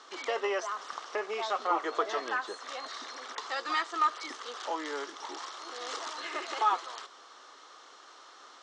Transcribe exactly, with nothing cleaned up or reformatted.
I wtedy jest pewniejsza praca. Drugie pociągnięcie. Wtedy miałem same odciski. Ojejku.